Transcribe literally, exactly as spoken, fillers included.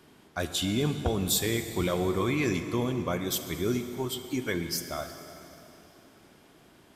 Allí en Ponce colaboró y editó en varios periódicos y revistas.